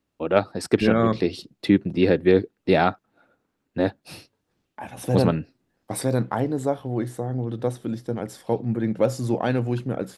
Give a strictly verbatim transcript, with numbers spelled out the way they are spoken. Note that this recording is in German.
oder? Es gibt schon Ja. wirklich Typen, die halt wir ja, ne? Ah, das wäre Muss dann man was wäre denn eine Sache, wo ich sagen würde, das will ich dann als Frau unbedingt weißt du, so eine, wo ich mir als